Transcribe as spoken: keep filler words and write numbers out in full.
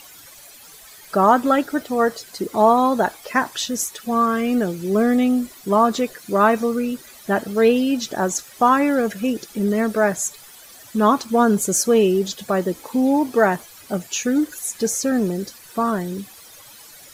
godlike retort to all that captious twine of learning, logic, rivalry, that raged as fire of hate in their breast, not once assuaged by the cool breath of truth's discernment fine.